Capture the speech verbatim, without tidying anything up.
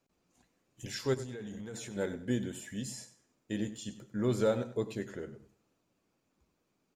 Il choisit la Ligue nationale B de Suisse et l'équipe Lausanne Hockey Club.